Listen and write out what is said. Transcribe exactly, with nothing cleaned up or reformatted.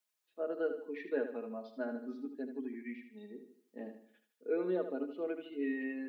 Arada koşu da yaparım aslında. Yani hızlı tempolu yürüyüş bir nevi. Yani onu yaparım. Sonra bir e,